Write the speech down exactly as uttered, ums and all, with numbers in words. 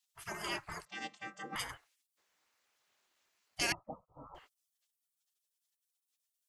Bunu yapmak gerekiyor değil mi? Evet.